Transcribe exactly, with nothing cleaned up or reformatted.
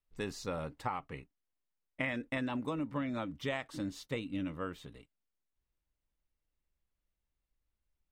this uh, topic, and and I'm going to bring up Jackson State University.